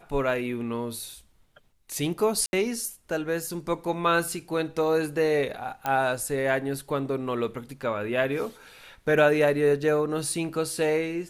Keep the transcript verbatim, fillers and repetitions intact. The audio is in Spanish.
por ahí unos cinco, seis, tal vez un poco más si cuento desde a- hace años cuando no lo practicaba a diario, pero a diario ya llevo unos cinco, seis.